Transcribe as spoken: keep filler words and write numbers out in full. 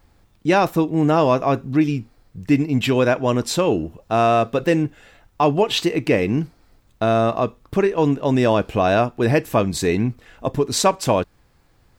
Yeah, I thought, well, no, I, I really didn't enjoy that one at all. Uh, but then I watched it again. Uh, I put it on, on the iPlayer with headphones in. I put the subtitles.